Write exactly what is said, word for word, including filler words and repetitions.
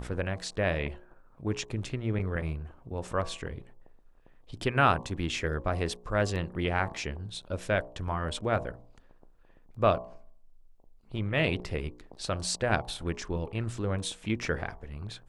for the next day, which continuing rain will frustrate. He cannot, to be sure, by his present reactions, affect tomorrow's weather, but he may take some steps which will influence future happenings